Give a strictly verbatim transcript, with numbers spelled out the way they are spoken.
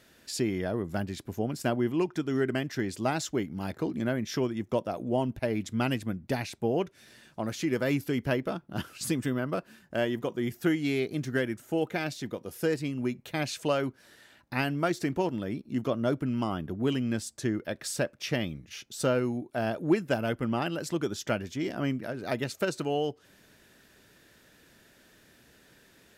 C E O of Vantage Performance. Now, we've looked at the rudimentaries last week, Michael. You know, ensure that you've got that one-page management dashboard on a sheet of A three paper, I seem to remember. Uh, you've got the three-year integrated forecast. You've got the thirteen-week cash flow. And most importantly, you've got an open mind, a willingness to accept change. So uh, with that open mind, let's look at the strategy. I mean, I guess, first of all,